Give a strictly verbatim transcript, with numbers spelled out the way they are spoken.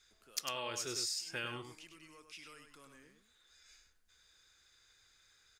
Oh, is this him?